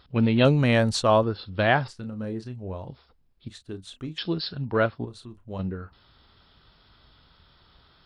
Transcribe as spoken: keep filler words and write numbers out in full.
When the young man saw this vast and amazing wealth, he stood speechless and breathless with wonder.